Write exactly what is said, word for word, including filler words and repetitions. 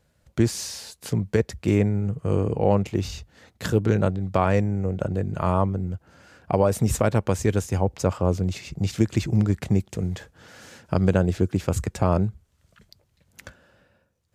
bis zum Bett gehen, äh, ordentlich kribbeln an den Beinen und an den Armen. Aber es ist nichts weiter passiert, das ist die Hauptsache. Also nicht, nicht wirklich umgeknickt und haben mir da nicht wirklich was getan.